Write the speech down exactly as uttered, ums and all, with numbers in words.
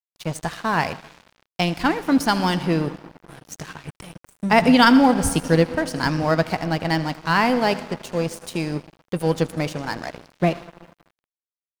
She has to hide. And coming from someone who loves to hide things, I, you know, I'm more of a secretive person. I'm more of a, like, and I'm like, I like the choice to divulge information when I'm ready. Right.